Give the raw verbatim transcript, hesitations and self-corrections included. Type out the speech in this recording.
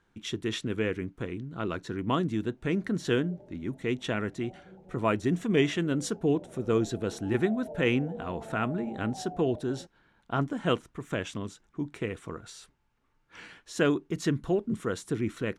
Each edition of Airing Pain, I like to remind you that Pain Concern, the U K charity, provides information and support for those of us living with pain, our family and supporters, and the health professionals who care for us. So it's important for us to reflect